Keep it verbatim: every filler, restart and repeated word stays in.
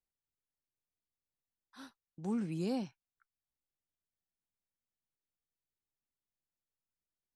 물 위에?